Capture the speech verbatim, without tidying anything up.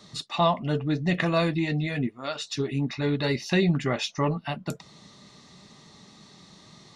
has partnered with Nickelodeon Universe to include a themed restaurant at the park.